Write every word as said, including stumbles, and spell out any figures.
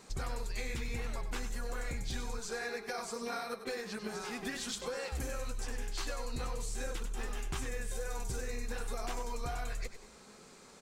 Stones Indian, my pinky ring Jewish, and it costs a lot of Benjamins. You disrespect penalty, show no sympathy. ten seventeen, that's a whole lot of